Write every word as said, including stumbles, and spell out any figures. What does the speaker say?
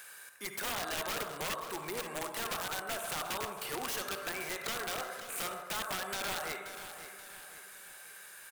इथं आल्यावर मग तुम्ही मोठ्या वाहनांना सामावून घेऊ शकत नाही हे कळणं संताप आणणारं आहे.